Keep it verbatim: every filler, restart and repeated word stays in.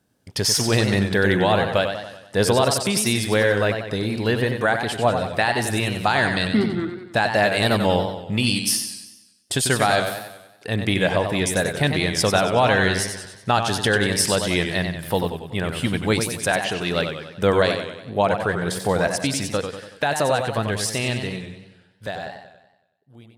to swim in dirty water. But there's a lot of species where like they live in brackish water. Like that is the environment mm-hmm. that that animal needs to survive and be the healthiest that it can be. And so that water is not just dirty and sludgy and, and full of, you know, human waste. It's actually like the right water parameters for that species. But that's a lack of understanding that we